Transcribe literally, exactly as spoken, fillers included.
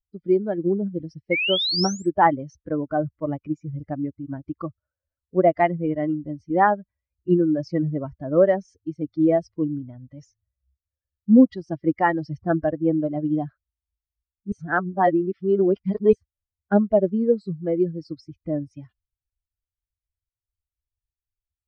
sufriendo algunos de los efectos más brutales provocados por la crisis del cambio climático. Huracanes de gran intensidad, inundaciones devastadoras y sequías fulminantes. Muchos africanos están perdiendo la vida. Han perdido sus medios de subsistencia.